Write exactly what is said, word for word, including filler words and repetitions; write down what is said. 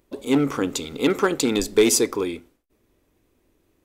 Imprinting. Imprinting is basically